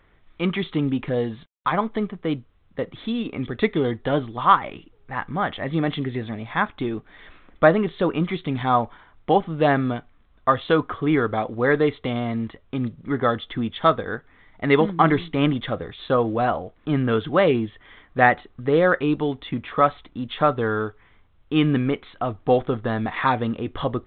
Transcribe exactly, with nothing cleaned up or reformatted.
interesting because I don't think that they that he in particular does lie that much, as you mentioned, because he doesn't really have to. But I think it's so interesting how both of them are so clear about where they stand in regards to each other, and they both mm-hmm. understand each other so well in those ways that they are able to trust each other in the midst of both of them having a public